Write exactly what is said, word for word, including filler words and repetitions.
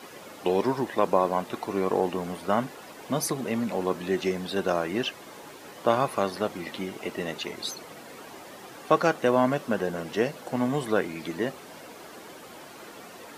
doğru ruhla bağlantı kuruyor olduğumuzdan nasıl emin olabileceğimize dair daha fazla bilgi edineceğiz. Fakat devam etmeden önce konumuzla ilgili